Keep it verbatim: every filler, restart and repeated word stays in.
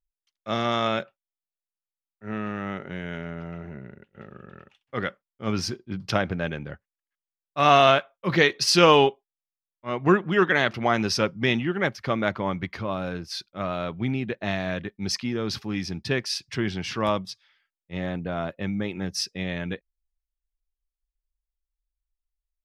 Uh, uh, okay. I was typing that in there. Uh, okay. So uh, we're, we are going to have to wind this up. Man, you're going to have to come back on because uh, we need to add mosquitoes, fleas, and ticks, trees and shrubs, and uh, and maintenance and